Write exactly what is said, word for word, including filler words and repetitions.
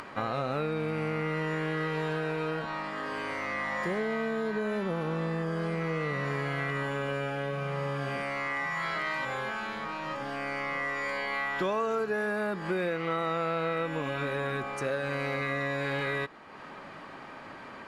तोरे बिना मुझे